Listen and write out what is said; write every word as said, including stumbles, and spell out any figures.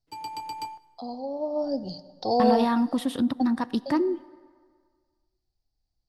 Oh, gitu. Kalau yang khusus untuk nangkap ikan,